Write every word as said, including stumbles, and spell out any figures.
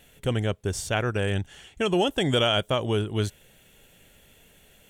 coming up this Saturday. And, you know, the one thing that I thought was, was